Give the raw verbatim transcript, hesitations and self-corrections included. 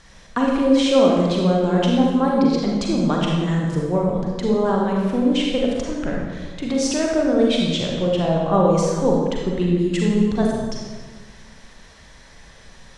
I feel sure that you are large enough minded and too much a man of the world to allow my foolish fit of temper to disturb a relationship which I have always hoped would be mutually pleasant.